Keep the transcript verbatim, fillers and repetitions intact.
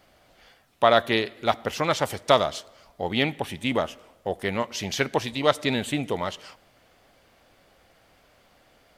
para que las personas afectadas, o bien positivas, o que no, sin ser positivas tienen síntomas,